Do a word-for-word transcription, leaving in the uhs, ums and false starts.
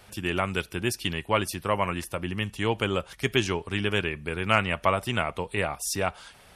dei Länder tedeschi nei quali si trovano gli stabilimenti Opel che Peugeot rileverebbe: Renania Palatinato e Assia.